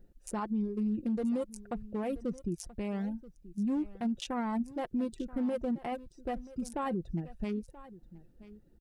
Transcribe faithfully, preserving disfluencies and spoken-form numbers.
Suddenly, in the midst of greatest despair, youth and chance led me to commit an act that decided my fate.